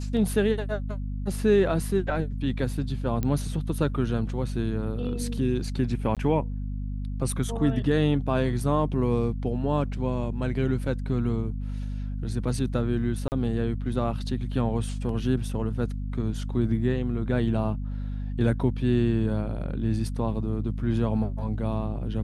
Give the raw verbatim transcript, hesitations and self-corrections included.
c'est une série assez, assez atypique, assez différente. Moi, c'est surtout ça que j'aime, tu vois, c'est euh, ce qui est, ce qui est différent, tu vois. Parce que Squid Ouais. Game, par exemple, euh, pour moi, tu vois, malgré le fait que le... Je sais pas si tu avais lu ça, mais il y a eu plusieurs articles qui ont ressurgi sur le fait que Squid Game, le gars, il a, il a copié euh, les histoires de, de plusieurs mangas